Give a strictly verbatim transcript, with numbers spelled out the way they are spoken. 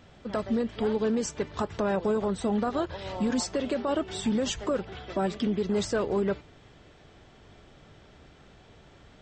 Документ толук эмес деп каттабай койгон соң дагы юристтерге барып сүйлөшүп көр, балким бир нерсе ойлоп